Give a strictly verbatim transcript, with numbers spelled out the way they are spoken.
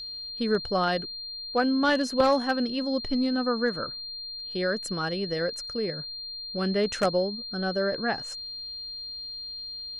He replied, "One might as well have an evil opinion of a river. Here it's muddy, there it's clear. One day troubled, another at rest."